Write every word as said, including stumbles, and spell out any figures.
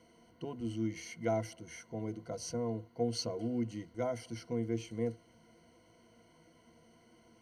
todos os gastos com educação, com saúde, gastos com investimento.